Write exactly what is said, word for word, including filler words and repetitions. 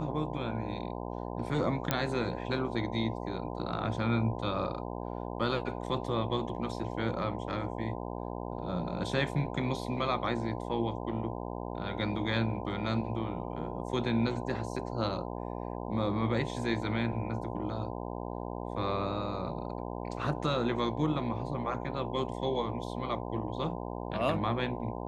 برضه يعني الفرقة ممكن عايزة إحلال وتجديد كده، أنت عشان أنت بقالك فترة برضه بنفس الفرقة مش عارف إيه. آه، شايف ممكن نص الملعب عايز يتفور كله. آه، جندوجان، برناندو، آه، فودن، الناس دي حسيتها ما ما بقتش زي زمان الناس دي كلها. ف حتى ليفربول لما حصل معاه كده برضه فور نص الملعب كله، صح؟ يعني كان اه، معاه باين